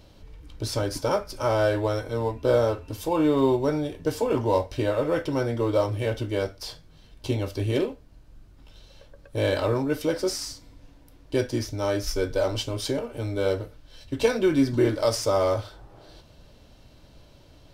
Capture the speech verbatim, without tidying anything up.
Besides that, I went uh, before you when before you go up here, I'd recommend you go down here to get King of the Hill, uh, Iron Reflexes. Get these nice uh, damage notes here, and uh, you can do this build as a